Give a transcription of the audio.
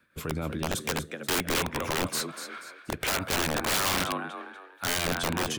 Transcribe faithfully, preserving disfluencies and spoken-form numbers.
For example, you just get a big lump of roots, you plant them in the ground, and you mulch